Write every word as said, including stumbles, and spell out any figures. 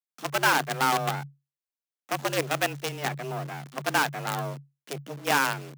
เขาก็ด่าแต่เราอ่ะก็คนอื่นก็เป็นซีเนียร์กันหมดอ่ะเขาก็ด่าแต่เราผิดทุกอย่าง